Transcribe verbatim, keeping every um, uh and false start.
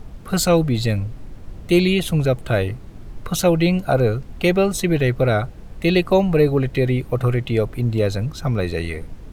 फोसाव बिजों, टेली सुंजाबथाय, फोसावदिं आरो cable सिबिथायफोरा telecom regulatory authority of इन्डियाजों सामलायजायो।